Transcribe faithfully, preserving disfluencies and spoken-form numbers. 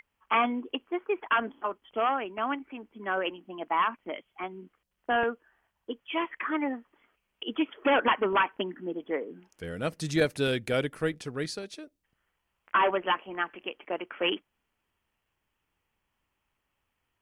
And it's just this untold story. No one seems to know anything about it. And so it just kind of, it just felt like the right thing for me to do. Fair enough. Did you have to go to Crete to research it? I was lucky enough to get to go to Crete.